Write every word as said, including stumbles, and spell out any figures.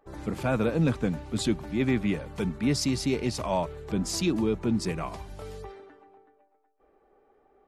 Vir verdere inligting besoek w w w punt b c c s a punt co punt za.